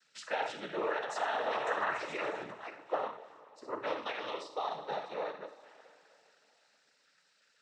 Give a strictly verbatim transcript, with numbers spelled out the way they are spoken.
scratching the door outside, like trying to get open, like, well, so we're building like a little spot in the backyard.